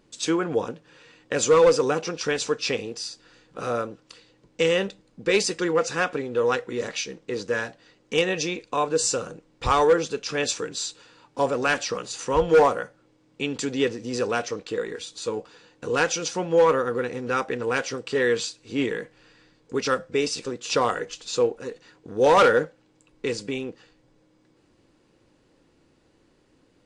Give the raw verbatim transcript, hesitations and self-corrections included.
two in one, as well as electron transfer chains. Um, and basically what's happening in the light reaction is that energy of the sun powers the transference of electrons from water into the, these electron carriers. So electrons from water are going to end up in electron carriers here, which are basically charged. So uh, water is being